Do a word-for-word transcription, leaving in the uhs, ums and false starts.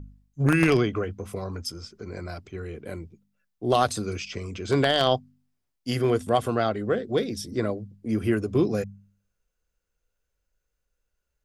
really great performances in, in that period, and lots of those changes. And now, even with Rough and Rowdy Ways, you know, you hear the bootleg.